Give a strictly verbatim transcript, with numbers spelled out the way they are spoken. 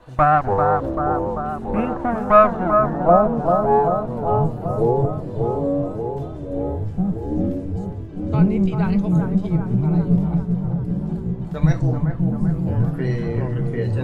Bubble, bubble, bubble,ตอนนี้ตีดานเขาคุมทีมอะไรอยู่ครับจะไม่คุมไม่คุมไม่คุมครีเอชั่น